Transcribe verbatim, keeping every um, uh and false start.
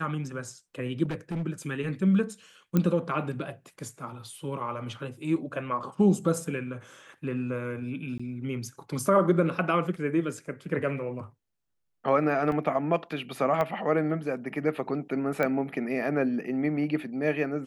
ميمز بس، كان يجيب لك تمبلتس مليان تمبلتس وانت تقعد تعدل بقى التكست على الصوره على مش عارف ايه، وكان مخصوص بس لل لل للميمز. كنت مستغرب جدا ان حد عمل فكره زي دي، بس كانت فكره جامده والله. هو انا انا متعمقتش بصراحه في حوار الميمز قد كده، فكنت مثلا ممكن ايه انا ال- الميم يجي في دماغي انزل